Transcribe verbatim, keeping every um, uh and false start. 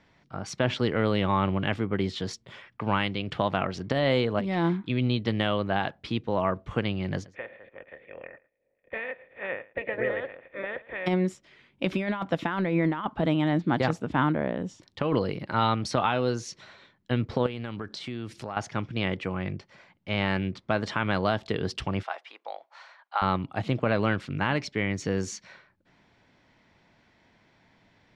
uh, especially early on when everybody's just grinding twelve hours a day. Like yeah. you need to know that people are putting in as times. If you're not the founder, you're not putting in as much yeah. as the founder is. Totally. Um, so I was employee number two for the last company I joined. And by the time I left, it was twenty-five people. Um, I think what I learned from that experience is